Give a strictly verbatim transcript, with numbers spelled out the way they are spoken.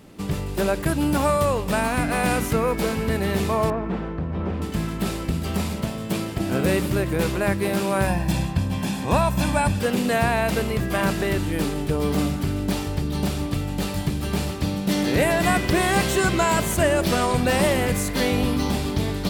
till I couldn't hold my eyes open anymore. They flicker black and white all throughout the night beneath my bedroom door. And I picture myself on that screen,